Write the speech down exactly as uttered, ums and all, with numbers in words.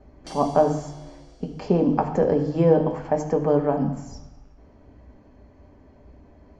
For us, it came after a year of festival runs.